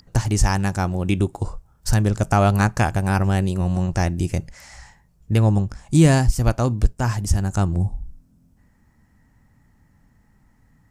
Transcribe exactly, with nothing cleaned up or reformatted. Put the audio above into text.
Tah di sana kamu didukuh sambil ketawa ngakak Kang Armani ngomong tadi kan. Dia ngomong, iya siapa tahu betah di sana kamu.